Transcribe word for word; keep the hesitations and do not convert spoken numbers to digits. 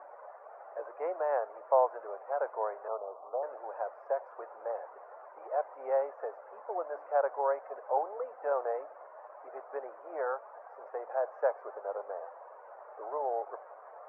As a gay man, he falls into a category known as men who have sex with men. The F D A says people in this category can only donate if it's been a year since they've had sex with another man. The rule